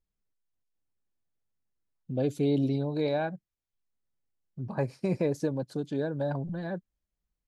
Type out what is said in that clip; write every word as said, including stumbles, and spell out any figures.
भाई फेल नहीं होगे यार। भाई ऐसे मत सोचो यार, मैं हूं ना यार।